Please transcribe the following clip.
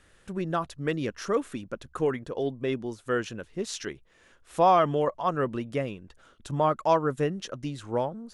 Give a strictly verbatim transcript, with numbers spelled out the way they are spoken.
we not many a trophy, but according to old Mabel's version of history, far more honorably gained, to mark our revenge of these wrongs?